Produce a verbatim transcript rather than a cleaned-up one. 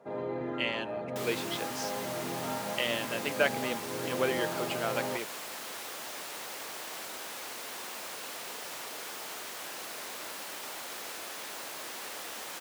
and relationships. And I think that can be, you know, whether you're a coach or not, that can be a